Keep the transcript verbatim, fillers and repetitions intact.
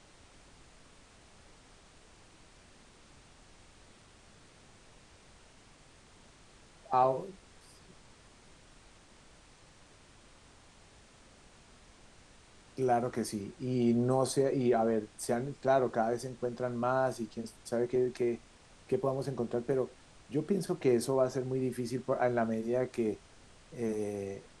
Wow. Claro que sí. Y no sé, y a ver, se han, claro, cada vez se encuentran más y quién sabe qué, qué, qué podamos encontrar, pero yo pienso que eso va a ser muy difícil por- en la medida que eh,